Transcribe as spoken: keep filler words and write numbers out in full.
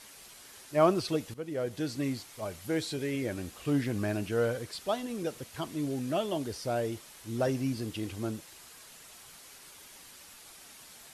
Now, in this leaked video, Disney's Diversity and Inclusion Manager explaining that the company will no longer say, ladies and gentlemen,